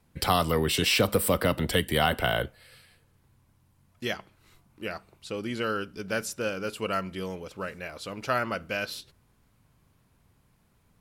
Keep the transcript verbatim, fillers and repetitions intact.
toddler was just shut the fuck up and take the iPad. Yeah. Yeah. So these are, that's the, that's what I'm dealing with right now. So I'm trying my best